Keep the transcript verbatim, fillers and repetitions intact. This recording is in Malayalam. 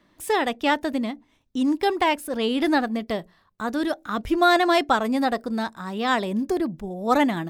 ടാക്സ് അടയ്ക്കാത്തതിന് ഇൻകം ടാക്സ് റെയ്ഡ് നടന്നിട്ട് അതൊരു അഭിമാനമായി പറഞ്ഞു നടക്കുന്ന അയാൾ എന്തൊരു ബോറനാണ്.